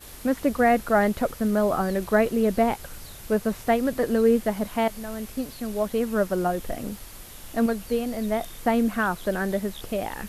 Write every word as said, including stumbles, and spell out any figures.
Mister Gradgrind took the mill owner greatly aback with the statement that Louisa had had no intention whatever of eloping, and was then in that same house and under his care.